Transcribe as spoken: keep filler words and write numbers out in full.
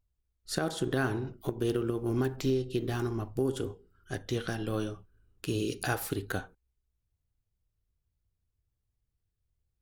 South Sudan obedo lobo ma tye ki dano maboco atika loyo ki Afrika.